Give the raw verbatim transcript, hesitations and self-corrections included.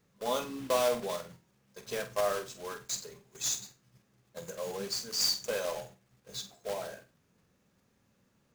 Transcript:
One by one, the campfires were extinguished, and the oasis fell as quiet